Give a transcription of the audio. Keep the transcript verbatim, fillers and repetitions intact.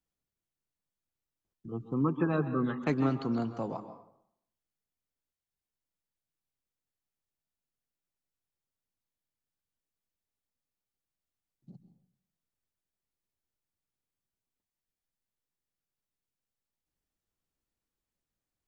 بس الماتش ده هيبقى محتاج مان تو مان طبعا.